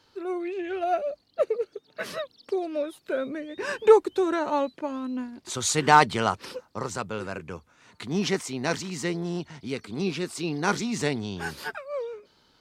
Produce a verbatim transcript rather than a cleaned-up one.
Sloužila. Pomozte mi, doktore Alpáne. Co se dá dělat, Rosa Belverdo? Knížecí nařízení je knížecí nařízení.